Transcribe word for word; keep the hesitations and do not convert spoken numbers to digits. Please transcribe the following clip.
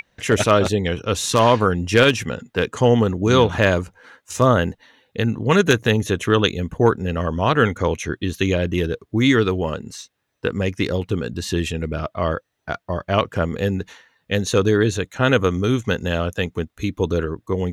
exercising a, a sovereign judgment that Coleman will yeah. have fun. And one of the things that's really important in our modern culture is the idea that we are the ones that make the ultimate decision about our our outcome. And and so there is a kind of a movement now, I think, with people that are going